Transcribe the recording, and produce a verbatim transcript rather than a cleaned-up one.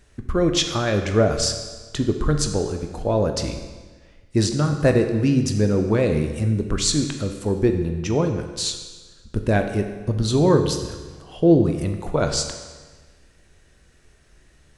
The approach I address to the principle of equality is not that it leads men away in the pursuit of forbidden enjoyments, but that it absorbs them wholly in quest